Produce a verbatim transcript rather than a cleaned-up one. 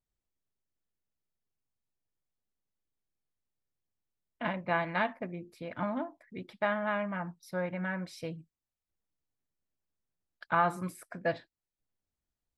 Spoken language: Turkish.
Yani derler tabii ki ama tabii ki ben vermem. Söylemem bir şey. Ağzım sıkıdır.